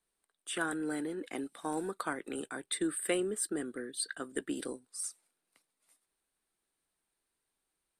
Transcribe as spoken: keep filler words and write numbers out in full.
John Lennon and Paul McCartney are two famous members of the Beatles.